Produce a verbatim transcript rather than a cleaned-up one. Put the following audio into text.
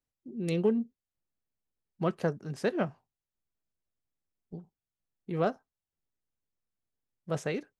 Ningún Molchat, ¿en serio? Uh, ¿Y vas? ¿Vas a ir?